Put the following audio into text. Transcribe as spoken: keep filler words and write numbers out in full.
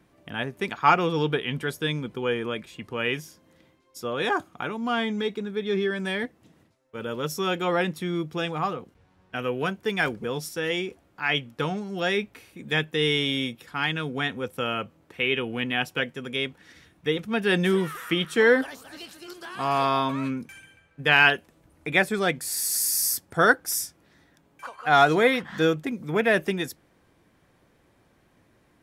And I think Hado's a little bit interesting with the way like she plays. So yeah, I don't mind making a video here and there. But uh, let's uh, go right into playing with Hado. Now the one thing I will say, I don't like that they kind of went with a pay-to-win aspect of the game. They implemented a new feature um, that I guess there's like s perks. Uh, the way the thing, the way that I think it's